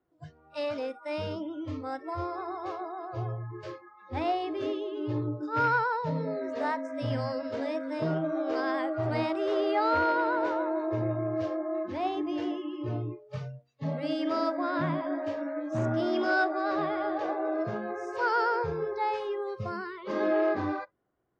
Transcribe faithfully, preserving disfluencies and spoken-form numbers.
anything but love, baby, 'cause that's the only thing I've plenty of. Baby, dream a while, scheme a while, someday you'll find